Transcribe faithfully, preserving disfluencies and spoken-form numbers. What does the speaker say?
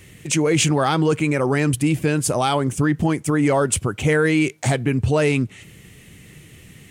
situation where I'm looking at a Rams defense allowing three point three yards per carry, had been playing